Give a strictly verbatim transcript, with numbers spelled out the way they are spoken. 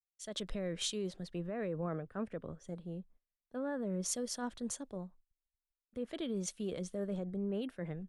"Such a pair of shoes must be very warm and comfortable," said he. "The leather is so soft and supple." They fitted his feet as though they had been made for him.